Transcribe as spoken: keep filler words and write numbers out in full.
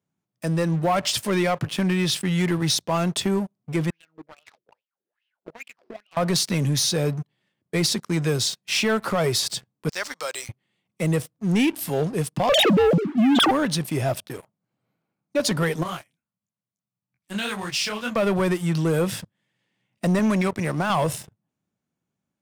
and then watched for the opportunities for you to respond to, giving them Augustine, who said basically this: share Christ with everybody, and if needful, if possible, use words if you have to. That's a great line. In other words, show them by the way that you live, and then when you open your mouth,